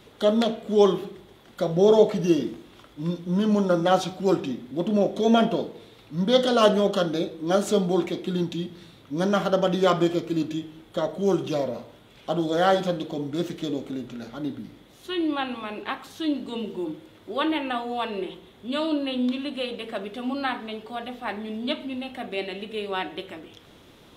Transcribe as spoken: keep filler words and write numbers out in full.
kana kuol ka boro kije mimun na nasi kuolti wotumo komanto mbeka la nyokande ngan symbol ke kilinti nganna hada badi ya beke kilinti ka kuol jara adu yayi tan ko be fi kelo kilinti la hanibi suñ man man ak suñ gum gum woné na wonné ñew nañ ñu liggéey dëkk bi te mu naat nañ ko defaat ñun ñëpp ñu nekk benn liggéey waat dëkk bi